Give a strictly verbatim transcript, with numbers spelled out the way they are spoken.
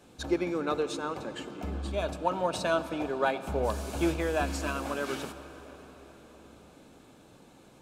It's giving you another sound texture to use. Yeah, it's one more sound for you to write for. If you hear that sound, whatever's